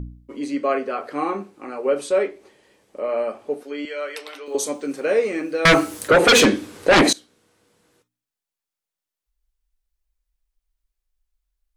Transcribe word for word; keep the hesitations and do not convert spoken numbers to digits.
easy body dot com on our website. Uh, hopefully uh, you learned a little something today, and uh, go fishing. Thanks.